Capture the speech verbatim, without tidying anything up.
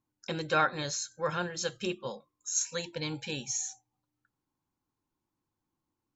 In the darkness were hundreds of people sleeping in peace.